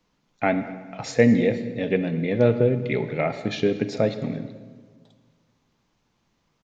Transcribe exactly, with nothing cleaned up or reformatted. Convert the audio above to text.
An Arsenjew erinnern mehrere geographische Bezeichnungen.